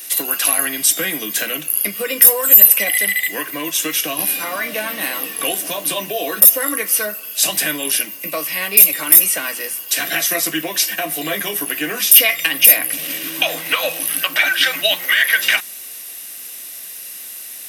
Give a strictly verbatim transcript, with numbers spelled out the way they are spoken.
For retiring in Spain, Lieutenant. Inputting coordinates, Captain. Work mode switched off. Powering down now. Golf clubs on board. Affirmative, sir. Suntan lotion. In both handy and economy sizes. Tapas recipe books and flamenco for beginners. Check and check. Oh no! The pension won't make it, Captain.